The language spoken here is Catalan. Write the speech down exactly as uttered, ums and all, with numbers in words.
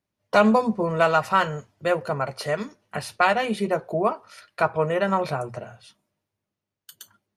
Tan bon punt l'elefant veu que marxem, es para i gira cua cap on eren els altres.